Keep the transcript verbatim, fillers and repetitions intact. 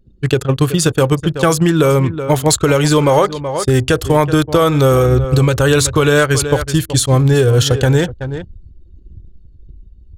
Du quatre Altofi, ça fait un peu plus de quinze mille euh, enfants scolarisés au Maroc. C'est quatre-vingt-deux tonnes euh, de matériel scolaire et sportif qui sont amenés euh, chaque année.